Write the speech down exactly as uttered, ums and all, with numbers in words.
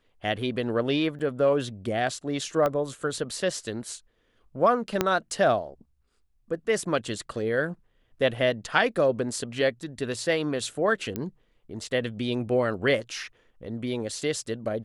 Had he been relieved of those ghastly struggles for subsistence, one cannot tell, but this much is clear, that had Tycho been subjected to the same misfortune, instead of being born rich and being assisted by